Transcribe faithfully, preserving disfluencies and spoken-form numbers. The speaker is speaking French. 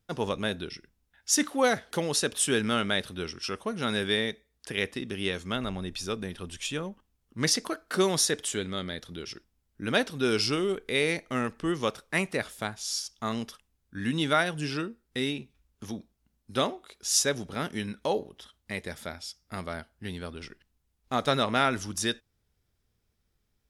pour votre maître de jeu. C'est quoi conceptuellement un maître de jeu? Je crois que j'en avais traité brièvement dans mon épisode d'introduction, mais c'est quoi conceptuellement un maître de jeu? Le maître de jeu est un peu votre interface entre l'univers du jeu et vous. Donc, ça vous prend une autre interface envers l'univers de jeu. En temps normal, vous dites